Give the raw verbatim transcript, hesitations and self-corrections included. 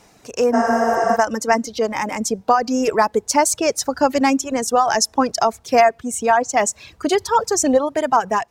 in development of antigen and antibody rapid test kits for COVID nineteen, as well as point-of-care P C R tests. Could you talk to us a little bit about that